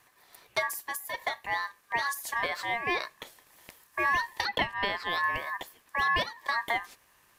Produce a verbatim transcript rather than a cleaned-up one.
It's specific, it's specific.